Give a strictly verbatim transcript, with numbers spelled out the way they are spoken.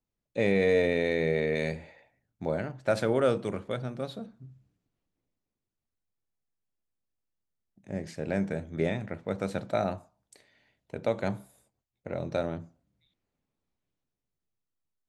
Eh, bueno, ¿estás seguro de tu respuesta entonces? Excelente, bien, respuesta acertada. Te toca preguntarme.